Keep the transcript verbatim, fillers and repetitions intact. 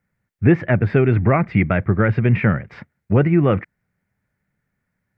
This episode is brought to you by Progressive Insurance. Whether you love